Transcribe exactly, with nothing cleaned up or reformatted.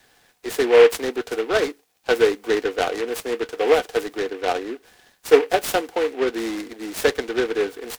You say, well, its neighbor to the right has a greater value, and its neighbor to the left has a greater value. So at some point where the, the second derivative,